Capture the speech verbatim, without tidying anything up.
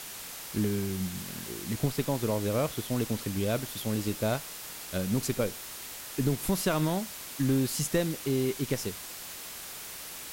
le, le, les conséquences de leurs erreurs, ce sont les contribuables, ce sont les États, euh, donc c'est pas eux. Et donc foncièrement, le système est, est cassé.